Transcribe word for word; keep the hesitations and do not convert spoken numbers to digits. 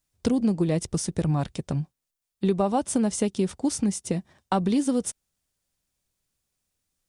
Трудно гулять по супермаркетам. Любоваться на всякие вкусности, облизываться